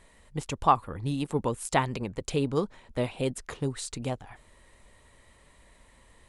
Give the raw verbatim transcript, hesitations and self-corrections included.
Mister Parker and Eve were both standing at the table, their heads close together.